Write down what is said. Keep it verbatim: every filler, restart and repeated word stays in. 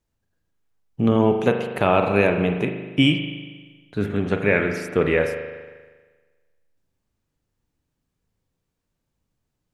No platicaba realmente y entonces fuimos a crear las historias.